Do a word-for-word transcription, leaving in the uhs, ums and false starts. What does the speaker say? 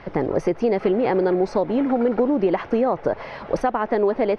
وستين بالمئة من المصابين هم من جنود الاحتياط، وسبعة وثلاثين